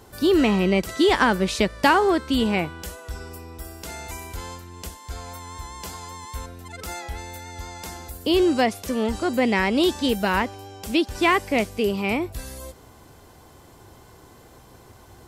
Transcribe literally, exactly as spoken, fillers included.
की मेहनत की आवश्यकता होती है। इन वस्तुओं को बनाने के बाद वे क्या करते हैं?